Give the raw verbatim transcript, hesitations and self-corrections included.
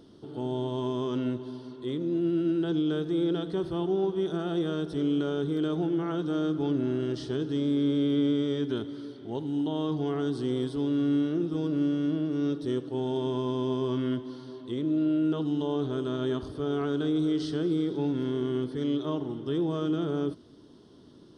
إن الذين كفروا بآيات الله لهم عذاب شديد والله عزيز ذو انتقام إن الله لا يخفى عليه شيء في الأرض ولا في